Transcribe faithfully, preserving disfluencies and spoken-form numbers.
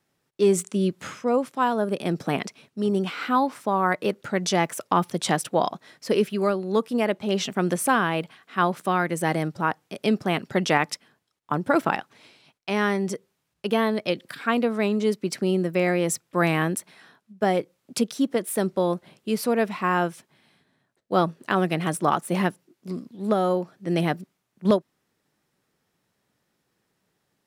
is the profile of the implant, meaning how far it projects off the chest wall. So if you are looking at a patient from the side, how far does that impl- implant project on profile? And again, it kind of ranges between the various brands, but to keep it simple, you sort of have, well, Allergan has lots. They have low, then they have low